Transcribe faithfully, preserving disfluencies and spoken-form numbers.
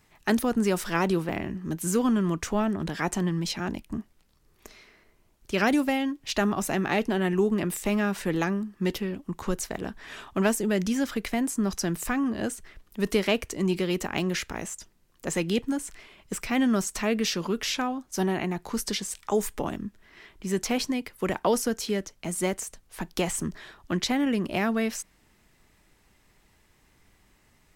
antworten sie auf Radiowellen mit surrenden Motoren und ratternden Mechaniken. Die Radiowellen stammen aus einem alten analogen Empfänger für Lang-, Mittel- und Kurzwelle. Und was über diese Frequenzen noch zu empfangen ist, wird direkt in die Geräte eingespeist. Das Ergebnis ist keine nostalgische Rückschau, sondern ein akustisches Aufbäumen. Diese Technik wurde aussortiert, ersetzt, vergessen und Channeling Airwaves